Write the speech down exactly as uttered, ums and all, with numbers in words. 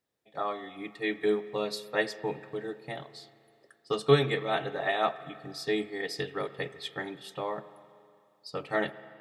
all your YouTube, Google Plus, Facebook, Twitter accounts. So let's go ahead and get right into the app. You can see here it says rotate the screen to start. So turn it